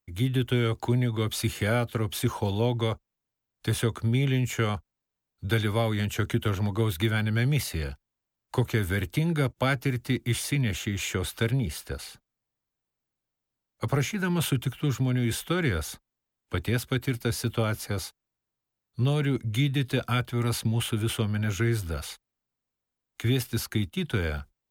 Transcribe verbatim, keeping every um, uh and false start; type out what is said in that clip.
gydytojo, kunigo, psichiatro, psichologo, tiesiog mylinčio, dalyvaujančio kito žmogaus gyvenime misiją. Kokią vertingą patirtį išsinešė iš šios tarnystės. Aprašydamas sutiktų žmonių istorijas, paties patirtas situacijas, noriu gydyti atviras mūsų visuomenės žaizdas. Kviesti skaitytoją